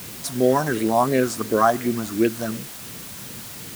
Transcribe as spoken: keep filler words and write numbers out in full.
born as long as the bridegroom is with them.